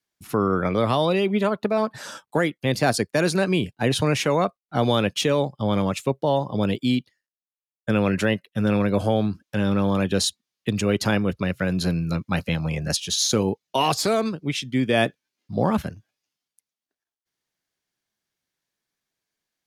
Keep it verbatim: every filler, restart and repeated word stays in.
for another holiday we talked about. Great. Fantastic. That is not me. I just want to show up. I want to chill. I want to watch football. I want to eat and I want to drink. And then I want to go home and I want to just enjoy time with my friends and my family. And that's just so awesome. We should do that more often.